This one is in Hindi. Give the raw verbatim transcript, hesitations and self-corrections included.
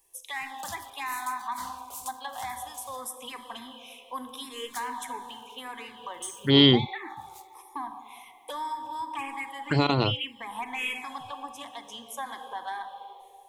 उस टाइम पता क्या, हम मतलब ऐसे सोच थी अपनी, उनकी एक आंख छोटी थी और एक बड़ी थी, हम्म। होता है ना। तो वो कह देते थे हाँ कि हाँ। मेरी बहन है, तो मतलब मुझे अजीब सा लगता था।